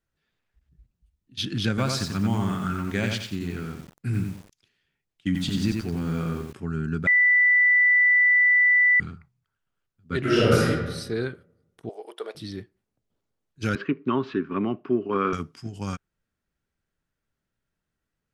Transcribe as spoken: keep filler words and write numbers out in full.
Java, c'est vraiment un, un langage qui est, euh, qui est utilisé pour, euh, pour le, le back. Et le JavaScript, c'est pour automatiser. JavaScript, non, c'est vraiment pour, euh, pour euh,